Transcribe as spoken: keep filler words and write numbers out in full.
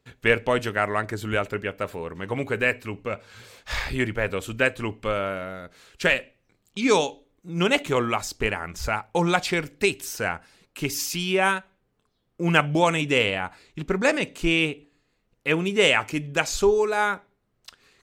per poi giocarlo anche sulle altre piattaforme. Comunque Deathloop, io ripeto, su Deathloop, cioè io non è che ho la speranza, ho la certezza che sia una buona idea. Il problema è che è un'idea che da sola